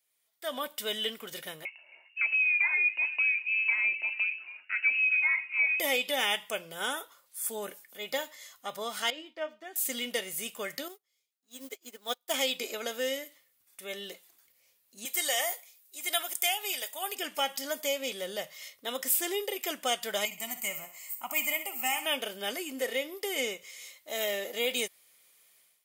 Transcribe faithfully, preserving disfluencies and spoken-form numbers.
மொத்தமா டுவெல்னு கொடுத்துருக்காங்க. ஹைட்டை ஆட் பண்ணா ஃபோர் ரைட்டா. அப்போ height of the cylinder is equal to இந்த இது மொத்த ஹைட்டு எவ்வளவு டுவெல். இதில் இது நமக்கு தேவையில்லை, கோனிக்கல் பார்ட்லாம் தேவையில்லைல்ல, நமக்கு சிலிண்ட்ரிக்கல் பார்ட்டோட ஹைட் தானே தேவை. அப்போ இது ரெண்டும் வேணான்றதுனால இந்த ரெண்டு ரேடியஸ்